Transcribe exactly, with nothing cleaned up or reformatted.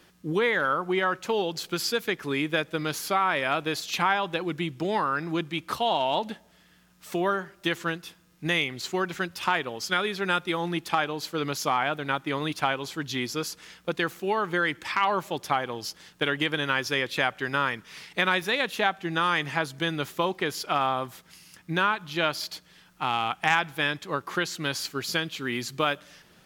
where we are told specifically that the Messiah, this child that would be born, would be called four different names, four different titles. Now, these are not the only titles for the Messiah. They're not the only titles for Jesus, but they're four very powerful titles that are given in Isaiah chapter nine. And Isaiah chapter nine has been the focus of not just uh, Advent or Christmas for centuries, but